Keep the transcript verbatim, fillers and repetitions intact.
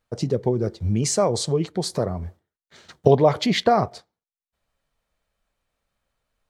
a povedať, my sa o svojich postaráme. Odľahčí štát?